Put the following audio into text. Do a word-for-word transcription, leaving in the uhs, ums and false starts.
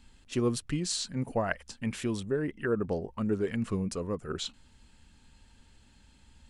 He loves peace and quiet and feels very irritable under the influence of others.